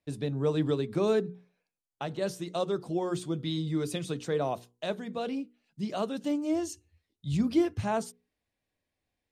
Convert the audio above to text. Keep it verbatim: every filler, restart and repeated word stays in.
has been really, really good. I guess the other course would be you essentially trade off everybody. The other thing is you get past